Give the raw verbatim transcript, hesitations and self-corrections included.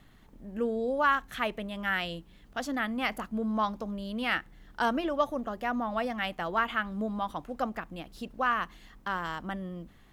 รู้ว่าใครเป็นยังไงเพราะฉะนั้นเนี่ยจากมุมมองตรงนี้เนี่ยเอ่อไม่รู้ว่าคุณกอแก้วมองว่ายังไงแต่ว่าทางมุมมองของผู้กำกับเนี่ยคิดว่าอ่ามัน